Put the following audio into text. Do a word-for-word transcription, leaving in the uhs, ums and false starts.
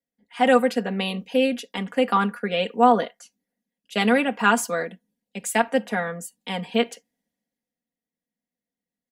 Head over to the main page and click on Create Wallet. Generate a password, accept the terms, and hit